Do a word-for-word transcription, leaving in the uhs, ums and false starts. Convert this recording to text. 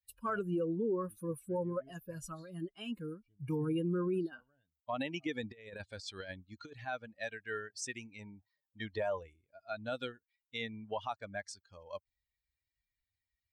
It's part of the allure for former F S R N anchor Dorian Marina. On any given day at F S R N, you could have an editor sitting in New Delhi, another in Oaxaca, Mexico, a